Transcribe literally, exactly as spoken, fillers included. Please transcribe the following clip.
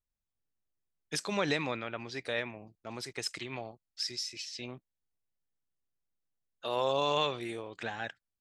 Es como el emo, ¿no? La música emo, la música screamo. Sí, sí, sí. Obvio, claro.